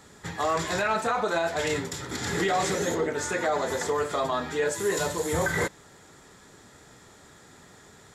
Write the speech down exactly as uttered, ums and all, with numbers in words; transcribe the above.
Um, and then on top of that, I mean, we also think we're going to stick out like a sore thumb on P S three, and that's what we hope for.